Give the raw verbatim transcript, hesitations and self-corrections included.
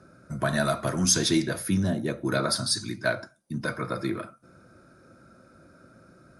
acompanyada per un segell de fina i acurada sensibilitat interpretativa.